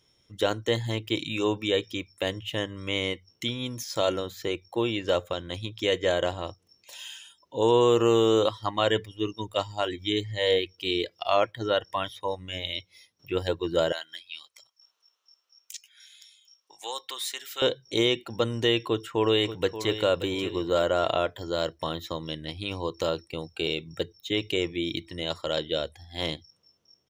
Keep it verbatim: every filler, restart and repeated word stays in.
जानते हैं कि ई ओ बी आई की पेंशन में तीन सालों से कोई इजाफा नहीं किया जा रहा और हमारे बुज़ुर्गों का हाल ये है कि आठ हज़ार पाँच सौ में जो है गुजारा नहीं होता। वो तो सिर्फ एक बंदे को छोड़ो, एक बच्चे का भी गुजारा आठ हज़ार पाँच सौ में नहीं होता, क्योंकि बच्चे के भी इतने अखराजात हैं।